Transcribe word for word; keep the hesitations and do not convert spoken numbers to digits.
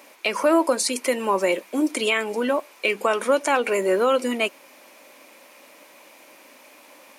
El juego consiste en mover un triángulo, el cual rota alrededor de un eje.